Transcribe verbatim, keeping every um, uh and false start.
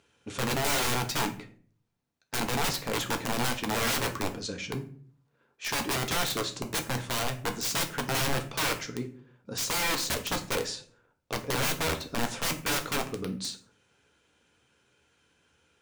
for the noun antique, and in this case we can imagine the either preposition, should induce us to dignify with the sacred name of poetry a series such as this of elaborate and threadbare compliments